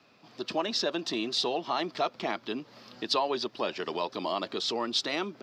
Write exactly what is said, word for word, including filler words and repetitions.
the twenty seventeen Solheim Cup captain. It's always a pleasure to welcome Annika Sorenstam